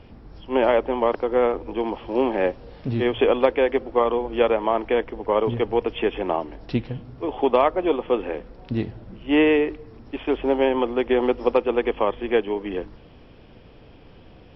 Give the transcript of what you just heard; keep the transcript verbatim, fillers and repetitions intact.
उसमें आयत मुबारका का जो मफहूम है कि उसे अल्लाह कह के पुकारो या रहमान कह के पुकारो, उसके बहुत अच्छे अच्छे नाम है। ठीक है। तो खुदा का जो लफ्ज है जी, ये इस सिलसिले में मतलब कि हमें तो पता चला कि फारसी का जो भी है